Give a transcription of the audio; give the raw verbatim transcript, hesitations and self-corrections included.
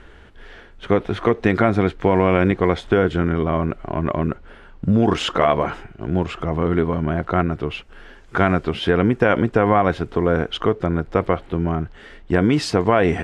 Skottien kansallispuolueella ja Nicola Sturgeonilla on, on, on murskaava, murskaava ylivoima ja kannatus, kannatus siellä. Mitä, mitä vaaleissa tulee Skotlanille tapahtumaan ja missä vaiheessa